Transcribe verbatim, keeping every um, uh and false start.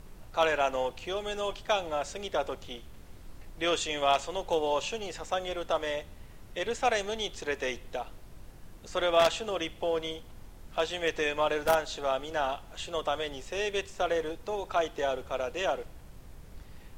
彼らの清めの期間が過ぎたとき、両親はその子を主に捧げるためエルサレムに連れて行った。それは主の律法に、初めて生まれる男子は皆主のために性別されると書いてあるからである。